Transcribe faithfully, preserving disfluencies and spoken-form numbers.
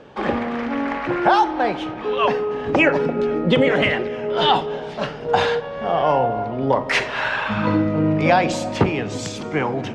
Help me! Oh, here, give me your hand. Oh, oh look. The iced tea is spilled.